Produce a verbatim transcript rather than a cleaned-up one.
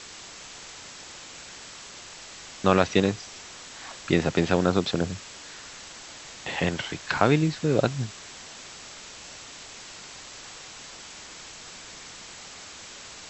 No las tienes. Piensa, piensa unas opciones. Henry Cavill hizo de Batman.